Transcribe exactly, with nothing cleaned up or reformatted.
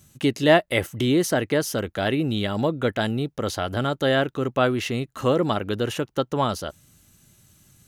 केतल्या FDA. सारक्या सरकारी नियामक गटांनी प्रसाधनां तयार करपाविशीं खर मार्गदर्शक तत्वां आसात.